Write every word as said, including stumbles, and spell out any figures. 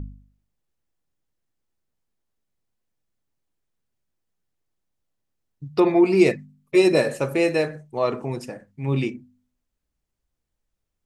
तो मूली है, सफेद है, सफेद है और पूंछ है, मूली।